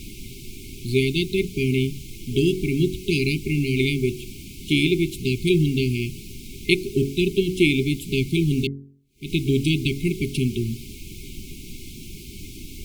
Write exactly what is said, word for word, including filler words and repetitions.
ਜ਼ਿਆਦਾਤਰ ਪਾਣੀ ਦੋ ਪ੍ਰਮੁੱਖ ਧਾਰਾ ਪ੍ਰਣਾਲੀਆਂ ਵਿੱਚ ਝੀਲ ਵਿੱਚ ਦਾਖਲ ਹੁੰਦਾ ਹੈ। ਇੱਕ ਉੱਤਰ ਤੋਂ ਝੀਲ ਵਿੱਚ ਦਾਖਲ ਹੁੰਦਾ ਅਤੇ ਦੂਜਾ ਦੱਖਣ ਪੱਛਮ ਤੋਂ।